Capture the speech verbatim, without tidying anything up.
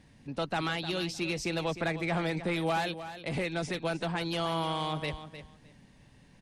Totamayo y sigue siendo pues prácticamente igual, eh, no sé cuántos años después.